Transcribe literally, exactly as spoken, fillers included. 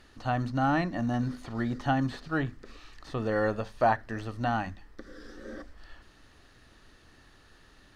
times nine, and then three times three. So there are the factors of nine.